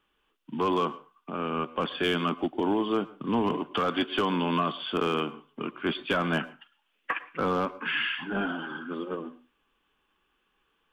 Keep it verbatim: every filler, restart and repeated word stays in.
было э, посеяно кукурузы. Ну, традиционно у нас э, крестьяне э, э,